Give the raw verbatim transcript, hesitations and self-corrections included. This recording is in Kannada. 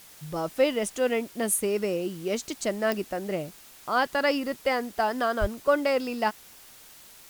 ಬಫೆ ರೆಸ್ಟೋರೆಂಟ್‌ನ ಸೇವೆ ಎಷ್ಟ್ ಚೆನ್ನಾಗಿತ್ತಂದ್ರೆ ಆ ಥರ ಇರುತ್ತೆ ಅಂತ ನಾನ್ ಅನ್ಕೊಂಡೇ ಇರ್ಲಿಲ್ಲ.